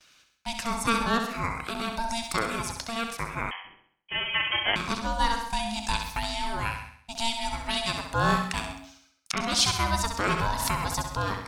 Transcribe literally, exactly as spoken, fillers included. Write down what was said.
Because I love her, and I believe God has a plan for her. I have a little thing he did for you. He gave you the ring and a book, and I wish if it was a Bible, if it was a book.